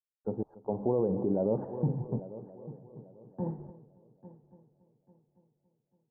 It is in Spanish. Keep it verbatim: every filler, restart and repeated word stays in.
Entonces, con puro ventilador.